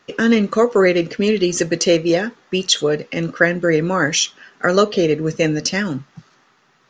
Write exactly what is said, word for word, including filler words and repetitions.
The unincorporated communities of Batavia, Beechwood, and Cranberry Marsh are located within the town.